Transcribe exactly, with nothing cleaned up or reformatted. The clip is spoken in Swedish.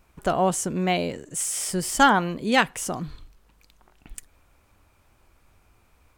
oss med Susanne Jackson.